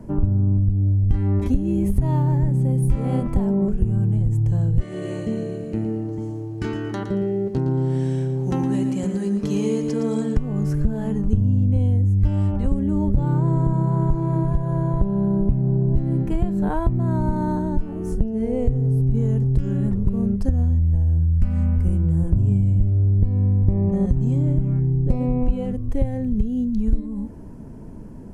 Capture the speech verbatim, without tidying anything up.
Quizás se sienta aburrión esta vez, jugueteando inquieto en los jardines de un lugar que jamás despierto encontrará, que nadie, nadie despierte al niño.